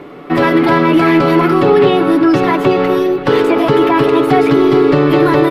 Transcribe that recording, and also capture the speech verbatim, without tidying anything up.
Твоя, я не могу не выпускать цветы, цветы, как экстаз, и